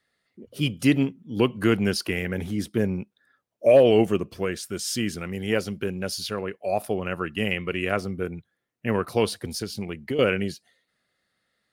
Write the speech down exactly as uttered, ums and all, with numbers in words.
He didn't look good in this game, and he's been all over the place this season. I mean, he hasn't been necessarily awful in every game, but he hasn't been anywhere close to consistently good. And he's